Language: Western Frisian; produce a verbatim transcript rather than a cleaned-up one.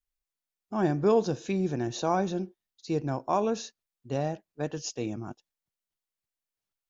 Nei in bulte fiven en seizen stiet no alles dêr wêr't it stean moat.